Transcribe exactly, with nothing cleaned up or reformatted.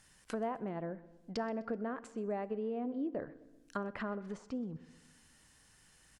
For that matter, Dinah could not see Raggedy Ann either, on account of the steam.